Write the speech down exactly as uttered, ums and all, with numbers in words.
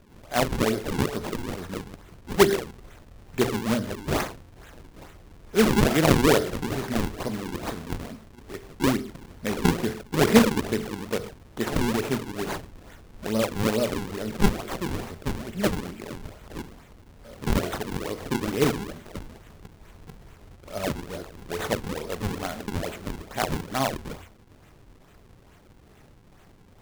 outweighs the difficulty of the bigger different mental life. This is like, you know, this is not coming with everyone. We may think it, we think we think it, but if we think it is a lot of young people, it's never young. Well, created them. Uh, that they have no every man has been having knowledge.